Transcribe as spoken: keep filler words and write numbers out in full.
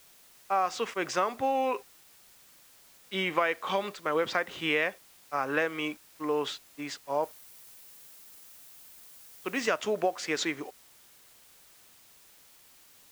Uh, so for example, if I come to my website here, uh, let me close this up. So this is your toolbox here. So if you